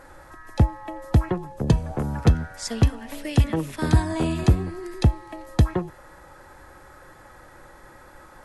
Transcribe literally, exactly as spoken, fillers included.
So you're afraid of falling.